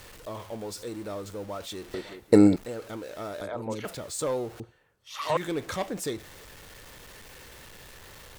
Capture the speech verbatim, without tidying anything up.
uh, almost eighty dollars to go watch it. And uh, so how are you going to compensate?